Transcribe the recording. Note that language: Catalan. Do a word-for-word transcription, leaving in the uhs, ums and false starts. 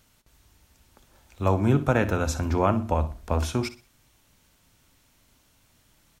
La humil pereta de Sant Joan pot, pels seus